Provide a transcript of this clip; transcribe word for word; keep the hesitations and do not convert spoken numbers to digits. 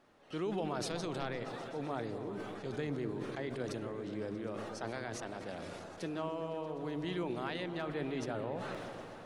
သူတို့ပေါ်မှာဆွဲဆုပ်ထားတဲ့ပုံမှန်တွေကိုရုပ်သိမ်းပေးဖို့အဲ့ဒီအတွက်ကျွန်တော်တို့ရည်ရွယ်ပြီးတော့စံဃကဆန္ဒပြတာကျွန်တော်ဝင်ပြီးတော့၅ရက်မြောက်တဲ့နေ့ကျတော့